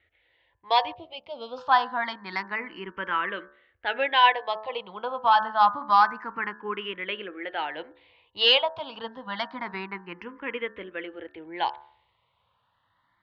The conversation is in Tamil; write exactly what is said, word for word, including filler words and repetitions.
மதிப்புமிக்க விவசாயிகளின் நிலங்கள் இருப்பதாலும் தமிழ்நாடு மக்களின் உணவு பாதுகாப்பு பாதிக்கப்படக்கூடிய நிலையில் உள்ளதாலும் ஏலத்தில் இருந்து விலக்கிட வேண்டும் என்றும் கடிதத்தில் வலியுறுத்தியுள்ளார்.